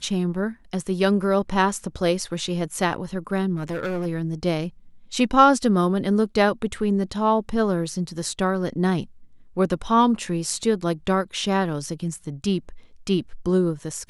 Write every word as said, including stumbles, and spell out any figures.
chamber, as the young girl passed the place where she had sat with her grandmother earlier in the day, she paused a moment and looked out between the tall pillars into the starlit night, where the palm trees stood like dark shadows against the deep, deep blue of the sky.